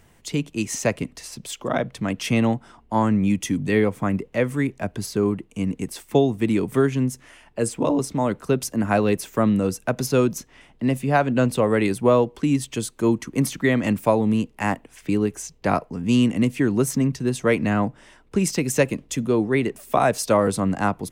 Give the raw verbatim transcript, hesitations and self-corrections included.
take a second to subscribe to my channel on YouTube. There you'll find every episode in its full video versions, as well as smaller clips and highlights from those episodes. And if you haven't done so already as well, please just go to Instagram and follow me at felix dot levine. And if you're listening to this right now, please take a second to go rate it five stars on the Apple's